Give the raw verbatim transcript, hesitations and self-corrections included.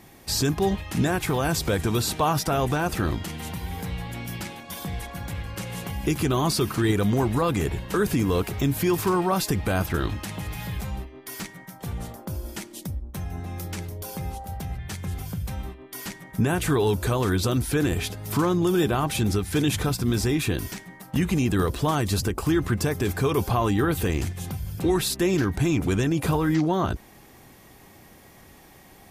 Simple, natural aspect of a spa-style bathroom. It can also create a more rugged, earthy look and feel for a rustic bathroom. Natural oak color is unfinished for unlimited options of finish customization. You can either apply just a clear protective coat of polyurethane or stain or paint with any color you want.